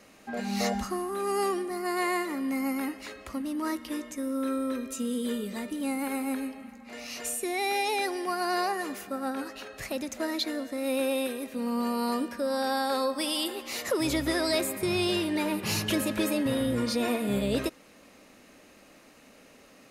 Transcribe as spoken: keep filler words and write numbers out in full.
Prends ma main, promets-moi que tout ira bien. Serre-moi fort, près de toi je rêve encore. Oui, oui je veux rester, mais je ne sais plus aimer. J'ai été